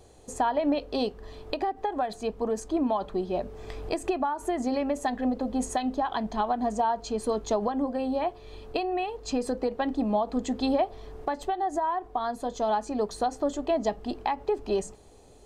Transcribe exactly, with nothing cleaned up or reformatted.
साले में एक इकहत्तर वर्षीय पुरुष की मौत हुई है। इसके बाद से जिले में संक्रमितों की संख्या अंठावन हजार छह सौ चौवन हो गई है। इनमें छह सौ तिरपन की मौत हो चुकी है। पचपन हजार पाँच सौ चौरासी लोग स्वस्थ हो चुके हैं, जबकि एक्टिव केस